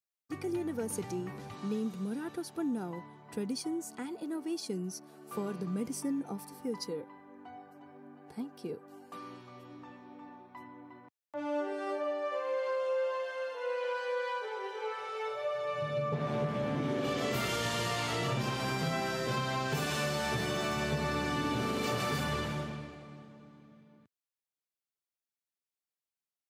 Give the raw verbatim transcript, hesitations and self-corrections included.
Medical University, named Moratos Pannau, Traditions and Innovations for the Medicine of the Future. Thank you.